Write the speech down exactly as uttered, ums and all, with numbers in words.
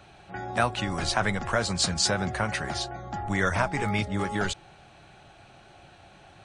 L Q is having a presence in seven countries. We are happy to meet you at yours.